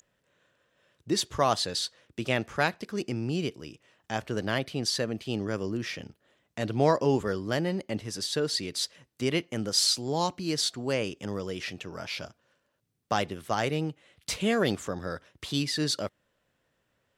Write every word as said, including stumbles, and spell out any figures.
This process began practically immediately after the nineteen seventeen revolution, and moreover, Lenin and his associates did it in the sloppiest way in relation to Russia, by dividing, tearing from her pieces of